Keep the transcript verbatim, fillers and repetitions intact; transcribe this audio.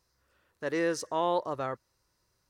that is, all of our